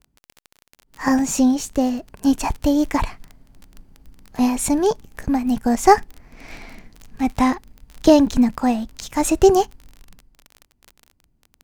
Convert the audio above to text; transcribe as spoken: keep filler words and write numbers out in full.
安心して寝ちゃっていいから。おやすみ、くま猫さん。また元気な声聞かせてね。